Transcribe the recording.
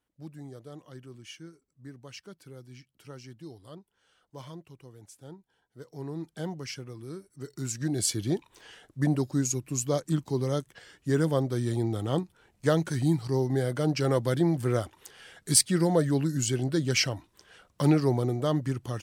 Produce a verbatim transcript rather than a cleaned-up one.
bu dünyadan ayrılışı bir başka trajedi, trajedi olan Vahan Totovents'ten ve onun en başarılı ve özgün eseri bin dokuz yüz otuzda ilk olarak Yerevan'da yayınlanan Yankahin Hrovmeagan Canabarim Vra, Eski Roma Yolu Üzerinde Yaşam, anı romanından bir parça.